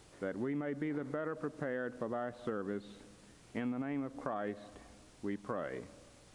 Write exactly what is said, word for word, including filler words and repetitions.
that we may be the better prepared for thy service. In the name of Christ we pray.